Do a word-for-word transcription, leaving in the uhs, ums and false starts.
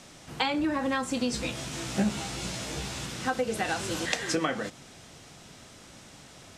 And you have an L C D screen. Yeah. How big is that L C D? It's in my brain.